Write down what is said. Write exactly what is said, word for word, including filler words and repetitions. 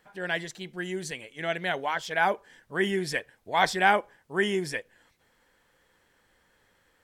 and I just keep reusing it. You know what I mean? I wash it out, reuse it, wash it out, reuse it.